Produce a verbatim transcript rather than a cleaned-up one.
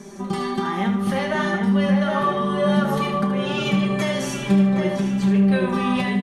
I am fed up with all of your greediness, with your trickery and